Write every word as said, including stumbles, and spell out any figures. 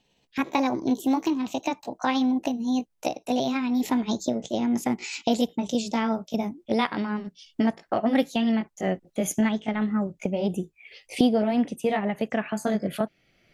حتى لو انت ممكن على فكرة توقعي ممكن هي ت- تلاقيها عنيفة معاكي، وتلاقيها مثلا قالت لك مالكيش دعوة وكده. لا، ما ما ت- عمرك يعني ما ت- تسمعي كلامها وتبعدي. في جرائم كتيرة على فكرة حصلت الفترة